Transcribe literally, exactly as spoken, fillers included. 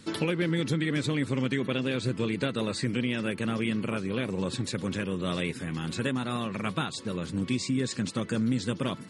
Hola i benvinguts un dia més a l'informatiu Penedès d'actualitat a la sintonia de Canal Vient Ràdio Ler de la cent set punt zero de la F M. Encetem ara el repàs de les notícies que ens toquen més de prop